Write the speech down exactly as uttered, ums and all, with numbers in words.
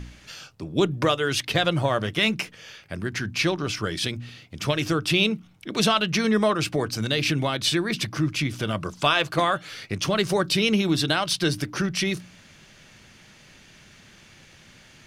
The Wood brothers, Kevin Harvick, Incorporated, and Richard Childress Racing. In twenty thirteen, it was on to Junior Motorsports in the Nationwide Series to crew chief the number five car. In twenty fourteen, he was announced as the crew chief